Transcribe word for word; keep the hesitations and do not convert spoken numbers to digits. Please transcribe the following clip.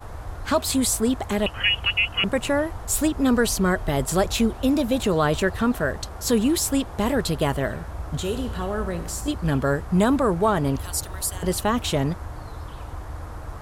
Helps you sleep at a temperature? Sleep Number smart beds let you individualize your comfort, so you sleep better together. J D Power ranks Sleep Number number one in customer satisfaction